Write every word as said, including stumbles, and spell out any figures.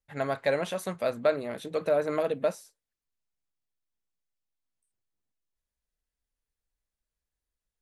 احنا ما اتكلمناش اصلا في اسبانيا، مش انت قلت عايز المغرب بس؟